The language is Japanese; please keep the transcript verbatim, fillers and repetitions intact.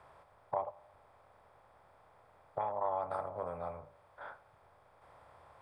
あ、ああ、なるほど、なるほど。